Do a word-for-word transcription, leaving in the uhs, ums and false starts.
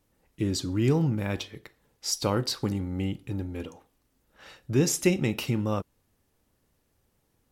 is real magic starts when you meet in the middle. This statement came up